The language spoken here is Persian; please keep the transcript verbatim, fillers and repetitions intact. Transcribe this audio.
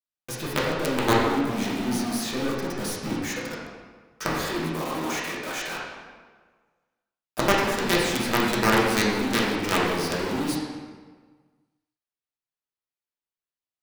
که فقط در مورد ویژگی زیست شناختی تصمیم شدم، چون خیلی با هم مشکل داشتم. البته خیلی از چیزهایی که برای زندگی در این جامعه سعی نیست